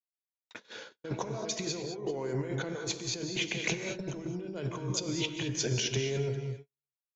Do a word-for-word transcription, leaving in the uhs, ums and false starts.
Beim Kollaps dieser Hohlräume kann aus bisher nicht geklärten Gründen ein kurzer Lichtblitz entstehen.